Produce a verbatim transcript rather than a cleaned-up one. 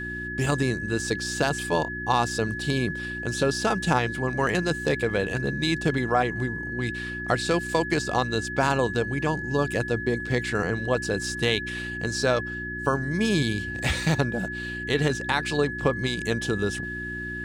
building the successful, awesome team. And so sometimes when we're in the thick of it and the need to be right, we we are so focused on this battle that we don't look at the big picture and what's at stake. And so for me, and uh, it has actually put me into this